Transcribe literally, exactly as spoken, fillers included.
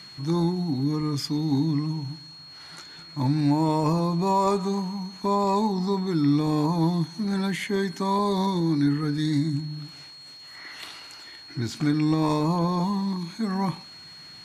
عبده ورسوله أما بعد فأعوذ بالله من الشيطان الرجيم بسم الله الرحمن